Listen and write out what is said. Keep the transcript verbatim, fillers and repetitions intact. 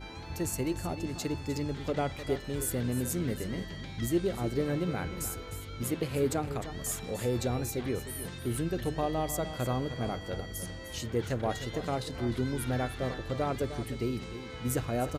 Seri katil içeriklerini bu kadar tüketmeyi sevmemizin nedeni bize bir adrenalin vermesi, bize bir heyecan katması. O heyecanı seviyoruz. Özünde toparlarsak karanlık meraklarımız, şiddete, vahşete karşı duyduğumuz meraklar o kadar da kötü değil. Bizi hayata